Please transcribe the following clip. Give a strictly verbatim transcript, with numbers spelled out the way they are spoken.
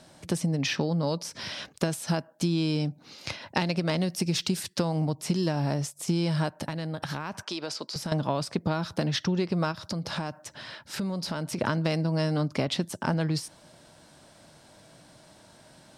Das in den Shownotes. Das hat die eine gemeinnützige Stiftung, Mozilla heißt sie, hat einen Ratgeber sozusagen rausgebracht, eine Studie gemacht und hat fünfundzwanzig Anwendungen und Gadgets analysiert.